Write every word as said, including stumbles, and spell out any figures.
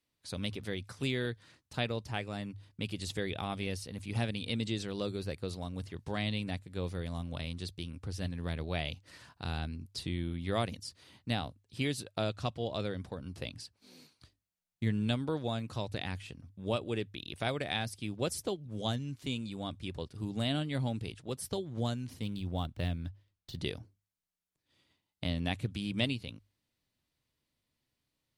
So make it very clear, title, tagline, make it just very obvious. And if you have any images or logos that goes along with your branding, that could go a very long way in just being presented right away um, to your audience. Now, here's a couple other important things. Your number one call to action, what would it be? If I were to ask you, what's the one thing you want people to, who land on your homepage, what's the one thing you want them to do? And that could be many things.